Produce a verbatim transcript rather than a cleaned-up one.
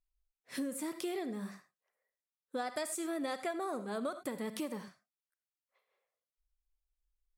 ふざけるな。私は仲間を守っただけだ。